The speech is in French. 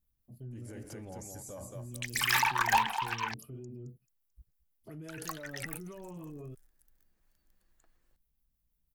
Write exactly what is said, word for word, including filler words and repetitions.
Exactement, c'est ça. C'est ça. Entre, entre les deux. Ah, mais attends, t'as toujours...